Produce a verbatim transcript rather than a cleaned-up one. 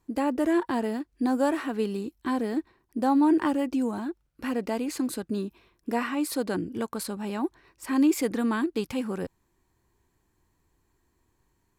दादरा आरो नगर हावेली आरो दमन आरो दीउआ भारतारि संसदनि गाहाय सदन ल'क सभायाव सानै सोद्रोमा दैथायहरो।